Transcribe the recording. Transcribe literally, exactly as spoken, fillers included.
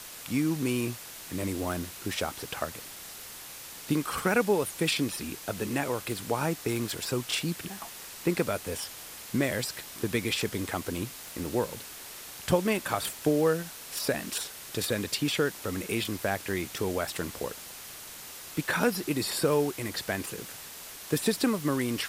You, me, and anyone who shops at Target. The incredible efficiency of the network is why things are so cheap now. Think about this. Maersk, the biggest shipping company in the world, told me it costs four cents to send a t-shirt from an Asian factory to a Western port. Because it is so inexpensive, the system of marine